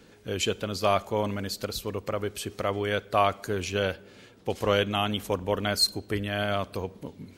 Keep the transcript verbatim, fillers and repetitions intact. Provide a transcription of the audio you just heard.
že ten zákon Ministerstvo dopravy připravuje tak, že po projednání v odborné skupině a toho